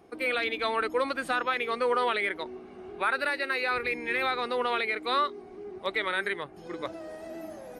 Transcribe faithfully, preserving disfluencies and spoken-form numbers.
ஓகேங்களா, இன்னைக்கு அவங்களுடைய குடும்பத்து சார்பா இன்னைக்கு வந்து உணவு வழங்கியிருக்கோம். வரதராஜன் ஐயா அவர்களின் நினைவாக வந்து உணவு வழங்கியிருக்கோம். ஓகேம்மா, நன்றிம்மா, கொடுப்பா.